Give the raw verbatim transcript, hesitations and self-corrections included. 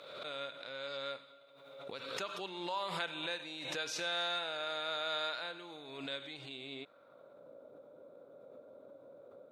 واتقوا الله الذي تساءلون به